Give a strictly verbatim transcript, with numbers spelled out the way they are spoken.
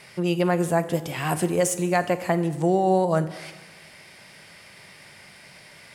Wie immer gesagt wird, ja, für die erste Liga hat er kein Niveau und